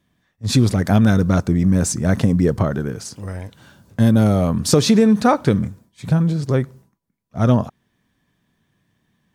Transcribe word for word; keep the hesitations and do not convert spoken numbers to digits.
And she was like, I'm not about to be messy. I can't be a part of this. Right. And um, so she didn't talk to me. She kind of just like, I don't.